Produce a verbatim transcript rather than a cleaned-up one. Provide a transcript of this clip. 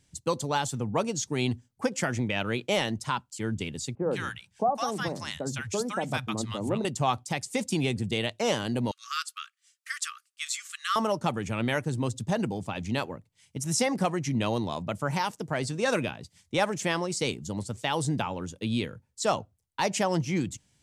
It's built to last with a rugged screen, quick charging battery, and top-tier data security. security. Qualifying, Qualifying plans plan start just thirty-five bucks a month for unlimited talk, text, fifteen gigs of data, and a mobile hotspot. Pure Talk gives you phenomenal coverage on America's most dependable five G network. It's the same coverage you know and love, but for half the price of the other guys. The average family saves almost one thousand dollars a year. So, I challenge you to